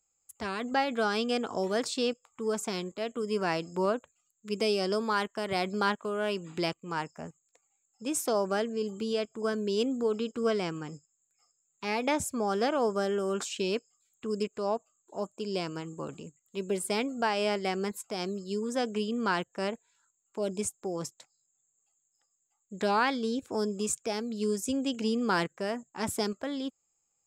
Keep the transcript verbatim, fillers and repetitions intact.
Start by drawing an oval shape to a center to the whiteboard with a yellow marker, red marker or a black marker. This oval will be a, to a main body to a lemon. Add a smaller oval shape to the top of the lemon body. Represent by a lemon stem. Use a green marker for this post. Draw a leaf on the stem using the green marker. A sample leaf